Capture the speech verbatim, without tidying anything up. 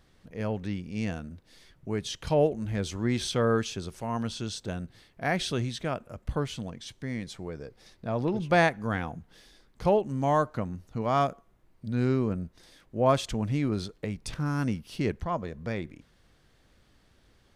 L D N, which Colton has researched as a pharmacist, and actually he's got a personal experience with it. Now, a little background. Colton Markham, who I knew and watched when he was a tiny kid, probably a baby,